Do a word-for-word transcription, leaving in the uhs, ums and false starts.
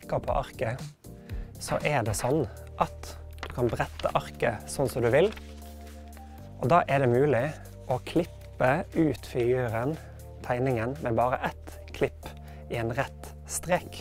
På arket, så er det sånn at du kan brette arket sånn som du vil. Og da er det mulig å klippe ut figuren, tegningen, med bare ett klipp i en rett strek.